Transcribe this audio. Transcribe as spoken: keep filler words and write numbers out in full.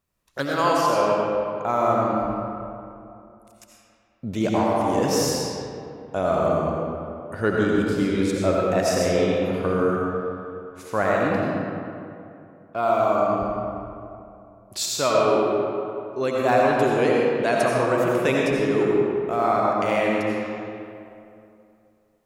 And then also, um, the obvious, um, her being accused of essaying her friend. Um, so, like, that'll do it. That's a horrific thing to do. Um, and